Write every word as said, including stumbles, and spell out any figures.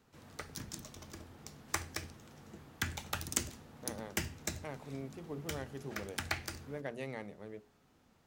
อ่าอ่าอ่าคุณที่คุณพูดมาคือถูกหมดเลยเรื่องการแย่งงานเนี่ยมันเป็น